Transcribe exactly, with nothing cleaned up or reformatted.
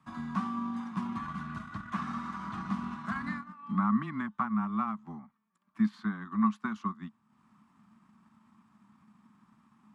Να μην επαναλάβω τις γνωστές οδηγίες.